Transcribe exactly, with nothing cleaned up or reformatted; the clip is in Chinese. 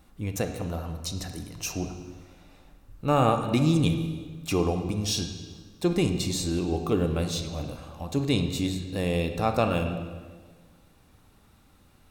因为再也看不到他们精彩的演出了。那零一年《九龙冰室》这部电影，其实我个人蛮喜欢的。哦，这部电影其实，诶，它当然